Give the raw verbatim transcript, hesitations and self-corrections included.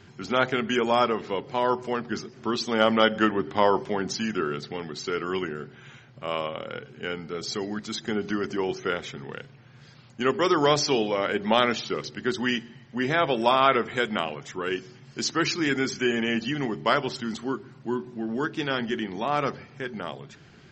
There's not going to be a lot of uh, PowerPoint because personally I'm not good with PowerPoints either, as one was said earlier. Uh, and uh, so we're just going to do it the old-fashioned way. You know, Brother Russell uh, admonished us because we, we have a lot of head knowledge, right? Especially in this day and age, even with Bible students, we're, we're, we're working on getting a lot of head knowledge.